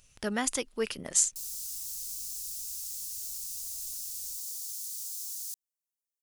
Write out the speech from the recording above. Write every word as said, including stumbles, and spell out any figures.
Domestic weakness.